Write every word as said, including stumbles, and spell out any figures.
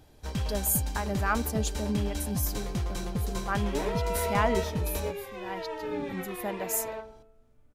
dass eine Samenzellspende jetzt nicht so ähm, für den Mann wirklich gefährlich ist. Vielleicht ähm, insofern, dass